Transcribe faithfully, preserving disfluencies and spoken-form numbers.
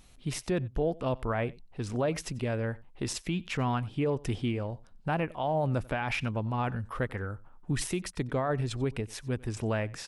He stood bolt upright, his legs together, his feet drawn heel to heel, not at all in the fashion of a modern cricketer, who seeks to guard his wickets with his legs.